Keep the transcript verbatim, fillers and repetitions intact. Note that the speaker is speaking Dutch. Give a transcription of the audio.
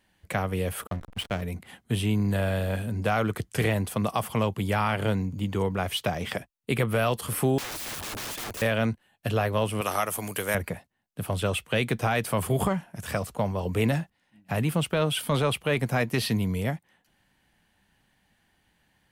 K W F kankerbestrijding. We zien uh, een duidelijke trend van de afgelopen jaren die door blijft stijgen. Ik heb wel het gevoel, het lijkt wel alsof we er harder voor moeten werken. De vanzelfsprekendheid van vroeger, het geld kwam wel binnen. Ja, die vanzelfsprekendheid is er niet meer.